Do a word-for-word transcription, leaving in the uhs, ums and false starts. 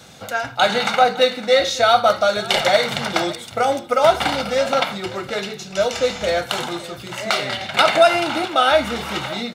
Tá. A gente vai ter que deixar a batalha de dez minutos para um próximo desafio, porque a gente não tem peças o suficiente. É. Apoiem demais esse vídeo.